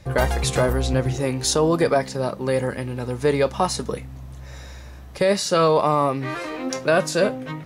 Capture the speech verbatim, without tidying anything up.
graphics drivers and everything, so we'll get back to that later in another video, possibly. Okay, so um, that's it.